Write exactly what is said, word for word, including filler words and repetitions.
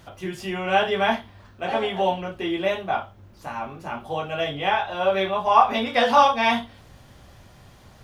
ชิลๆนะดีไหมแล้วก็มีวงดนตรีเล่นแบบสามสามคนอะไรอย่างเงี้ยเออเพลงเพราะเพลงที่แกชอบไง